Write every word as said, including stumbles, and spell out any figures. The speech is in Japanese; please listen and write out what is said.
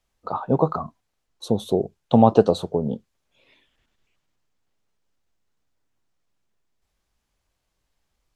か、よっかかん。そうそう。泊まってたそこに。